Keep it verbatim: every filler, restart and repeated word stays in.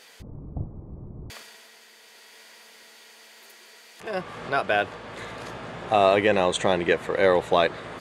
Yeah, not bad. Uh, again, I was trying to get for Aeroflight.